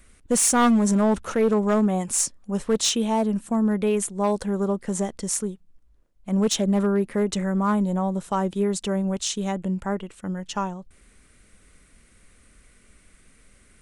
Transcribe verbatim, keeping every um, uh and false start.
This song was an old cradle romance, with which she had in former days lulled her little Cosette to sleep, and which had never recurred to her mind in all the five years during which she had been parted from her child.